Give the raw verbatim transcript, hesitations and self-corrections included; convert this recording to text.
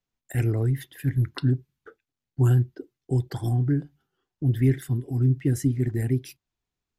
Er läuft für den Club Pointe-aux Trembles und wird von Olympiasieger Derrick